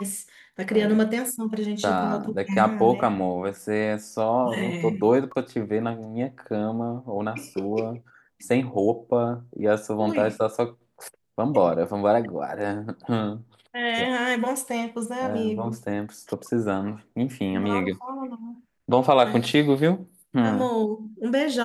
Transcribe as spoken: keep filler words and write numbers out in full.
Tá criando uma tensão pra gente ir pra um Tá, outro daqui a lugar, pouco, né? amor, vai ser só. Eu tô É. doido pra te ver na minha cama ou na sua, sem roupa, e a sua vontade Ui. tá só. Vambora, vambora agora. É, ai, bons tempos, né, É, amigo? bons tempos, tô precisando. Enfim, Não, não amiga. fala não. Vamos falar É. contigo, viu? Hum, Amor, um beijão.